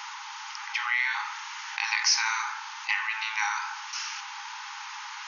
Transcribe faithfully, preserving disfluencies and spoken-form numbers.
Julia, Alexa, and Renina.